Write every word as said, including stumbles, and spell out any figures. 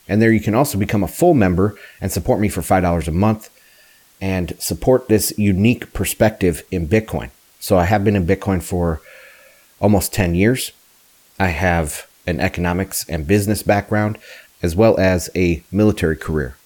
And there you can also become a full member and support me for five dollars a month and support this unique perspective in Bitcoin. So I have been in Bitcoin for almost ten years. I have an economics and business background, as well as a military career.